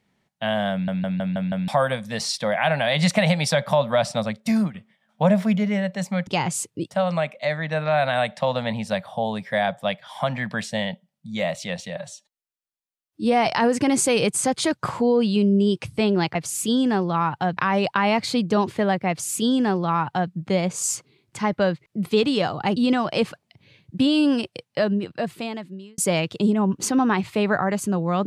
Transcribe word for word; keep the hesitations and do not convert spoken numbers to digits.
um, part of this story. I don't know. It just kind of hit me. So I called Russ and I was like, dude, what if we did it at this motel? Yes. Tell him like every da da, and I like told him, and he's like, holy crap, like one hundred percent yes, yes, yes. Yeah, I was going to say it's such a cool, unique thing. Like I've seen a lot of, I, I actually don't feel like I've seen a lot of this type of video. I, you know, if being a, a fan of music, you know, some of my favorite artists in the world,